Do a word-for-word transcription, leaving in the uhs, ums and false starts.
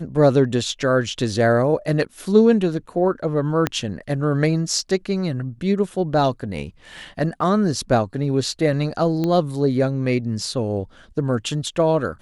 brother discharged his arrow, and it flew into the court of a merchant and remained sticking in a beautiful balcony. And on this balcony was standing a lovely young maiden soul, the merchant's daughter.